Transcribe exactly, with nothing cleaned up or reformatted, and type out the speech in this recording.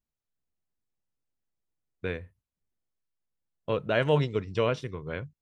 네. 어, 날 먹인 걸 인정하시는 건가요?